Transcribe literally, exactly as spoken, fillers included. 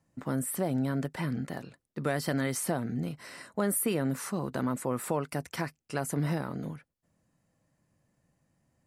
på en svängande pendel. Du börjar känna dig sömnig och en scenshow där man får folk att kackla som hönor.